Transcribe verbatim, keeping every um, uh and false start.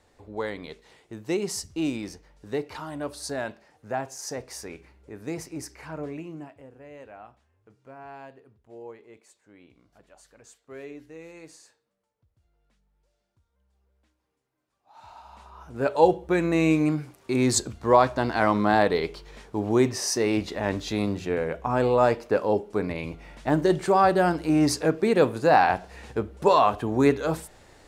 wearing it. This is the kind of scent that's sexy. This is Carolina Herrera Bad Boy Extreme. I just gotta spray this. The opening is bright and aromatic with sage and ginger. I like the opening, and the dry down is a bit of that, but with a